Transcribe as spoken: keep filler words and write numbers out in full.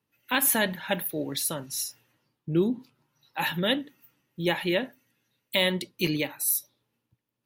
Asad had four sons: Nuh, Ahmad, Yahya, and Ilyas.